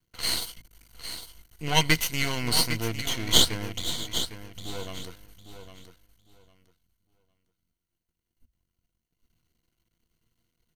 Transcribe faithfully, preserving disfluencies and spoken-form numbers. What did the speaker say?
Muhabbetin iyi olmasında bitiyor işlerimiz bu alanda.